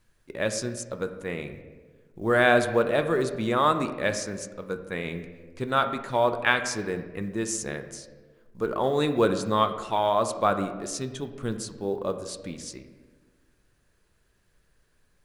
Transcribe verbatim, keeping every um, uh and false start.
The essence of a thing, whereas whatever is beyond the essence of a thing cannot be called accident in this sense, but only what is not caused by the essential principle of the species.